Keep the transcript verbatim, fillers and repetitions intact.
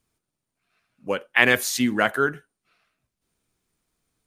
what N F C record